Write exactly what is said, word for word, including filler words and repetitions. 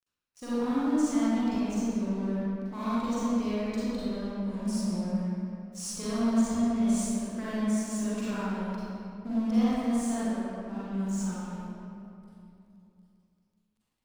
So one would stand a dancing ruler, oft as if dared to dwell once more, still must have missed the friends so tried, whom death has settled on one side.